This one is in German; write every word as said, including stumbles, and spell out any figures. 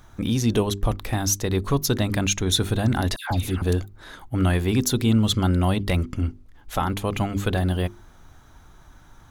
Ein Easy-Dose-Podcast, der dir kurze Denkanstöße für deinen Alltag geben will. Um neue Wege zu gehen, muss man neu denken. Verantwortung für deine Reaktion.